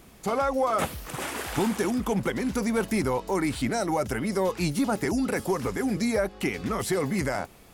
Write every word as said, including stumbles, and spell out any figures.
¡Al agua! Ponte un complemento divertido, original o atrevido y llévate un recuerdo de un día que no se olvida.